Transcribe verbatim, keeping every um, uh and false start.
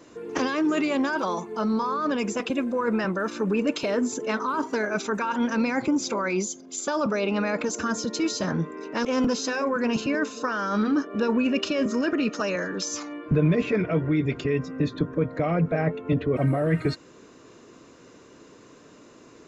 And I'm Lydia Nuttall, a mom and executive board member for We the Kids and author of Forgotten American Stories, Celebrating America's Constitution. And in the show, we're going to hear from the We the Kids Liberty Players. The mission of We the Kids is to put God back into America's